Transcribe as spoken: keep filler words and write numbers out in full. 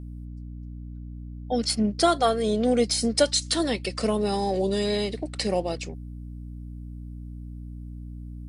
어, 진짜? 나는 이 노래 진짜 추천할게. 그러면 오늘 꼭 들어봐줘.